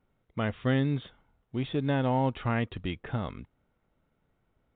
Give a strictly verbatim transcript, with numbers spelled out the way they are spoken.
My friends, we should not all try to become